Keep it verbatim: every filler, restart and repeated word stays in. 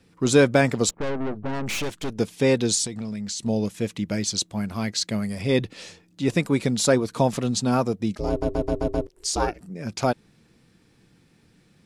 Reserve Bank of Australia downshifted. The Fed is signalling smaller fifty basis point hikes going ahead. Do you think we can say with confidence now that the global tight